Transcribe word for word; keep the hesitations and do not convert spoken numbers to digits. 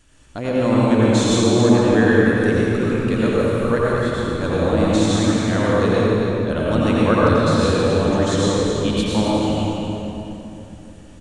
I have known women so bored and weary that they couldn't get up for breakfast at a Lion Street hour later at a Monday market instead of a laundry store each home.